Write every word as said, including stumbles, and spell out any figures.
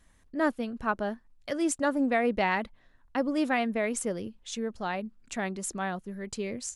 Nothing, Papa. At least nothing very bad. I believe I am very silly, she replied, trying to smile through her tears.